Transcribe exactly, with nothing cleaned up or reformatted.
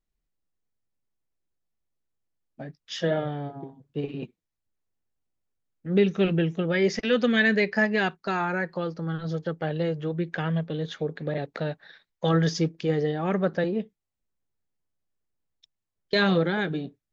अच्छा भी, बिल्कुल बिल्कुल भाई, इसलिए तो मैंने देखा कि आपका आ रहा है कॉल, तो मैंने सोचा पहले जो भी काम है पहले छोड़ के भाई आपका कॉल रिसीव किया जाए। और बताइए क्या हो रहा है अभी।